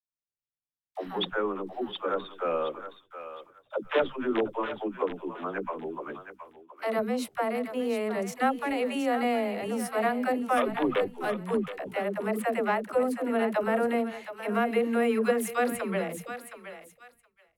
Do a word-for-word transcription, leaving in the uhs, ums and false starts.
Com vostè una puszka અત્યાર સુધી લોકોને ખૂબ ગમતું મને પણ બહુ ગમે. રમેશ પારેખની એ રચના પણ એવી અને એનું સ્વરાંકન પણ અદ્ભુત. અત્યારે તમારી સાથે વાત કરું છું મને તમારો ને હેમાબેનનો યુગલ સ્વર સંભળાય છે.